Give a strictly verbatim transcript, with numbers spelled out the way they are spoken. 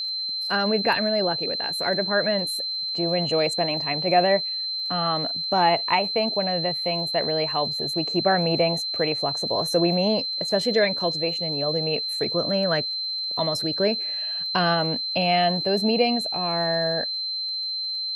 Um, we've gotten really lucky with that. So our departments do enjoy spending time together. Um, but I think one of the things that really helps is we keep our meetings pretty flexible. So we meet, especially during cultivation and yield, we meet frequently, like almost weekly. Um, and those meetings are